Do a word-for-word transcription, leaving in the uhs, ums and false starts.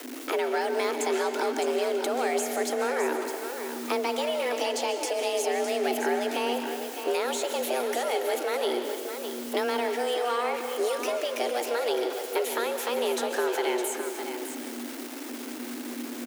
and a roadmap to help open new doors for tomorrow. And by getting her paycheck two days early with early pay, now she can feel good with money. No matter who you are, you can be good with money and find financial confidence.